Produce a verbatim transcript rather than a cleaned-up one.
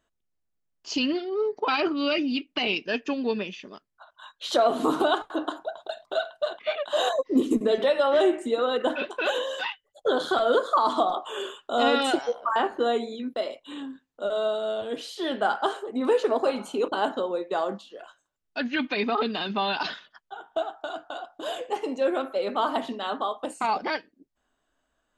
秦淮河以北的中国美食吗？什么？你的这个问题问的很好。呃，秦淮河以北，呃，是的。你为什么会以秦淮河为标志？啊，这北方和南方啊。那你就说北方还是南方不行？好，那